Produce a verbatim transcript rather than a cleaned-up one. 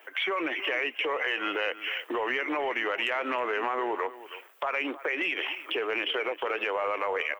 acciones que ha hecho el eh, gobierno bolivariano de Maduro para impedir que Venezuela fuera llevada a la O E A.